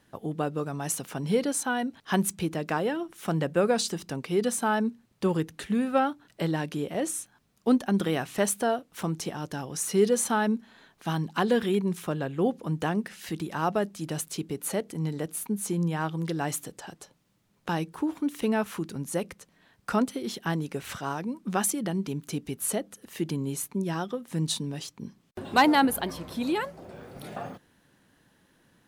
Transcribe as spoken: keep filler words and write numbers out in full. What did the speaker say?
Oberbürgermeister von Hildesheim, Hans-Peter Geier von der Bürgerstiftung Hildesheim, Dorit Klüver, L A G S und Andrea Fester vom Theaterhaus Hildesheim waren alle Reden voller Lob und Dank für die Arbeit, die das T P Z in den letzten zehn Jahren geleistet hat. Bei Kuchen, Fingerfood und Sekt konnte ich einige fragen, was sie dann dem T P Z für die nächsten Jahre wünschen möchten. Mein Name ist Antje Kilian.